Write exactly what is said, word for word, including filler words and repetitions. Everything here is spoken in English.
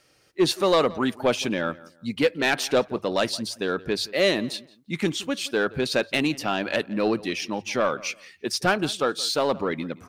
is fill out a brief questionnaire. You get matched up with a licensed therapist, and you can switch therapists at any time at no additional charge. It's time to start celebrating the